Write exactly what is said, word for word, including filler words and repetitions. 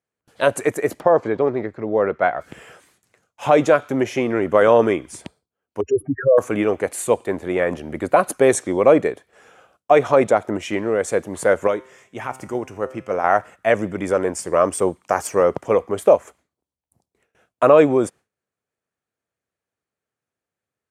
It's, it's, it's perfect. I don't think I could have worded it better. Hijack the machinery by all means, but just be careful you don't get sucked into the engine, because that's basically what I did. I hijacked the machinery. I said to myself, right, you have to go to where people are. Everybody's on Instagram, so that's where I put up my stuff. And I was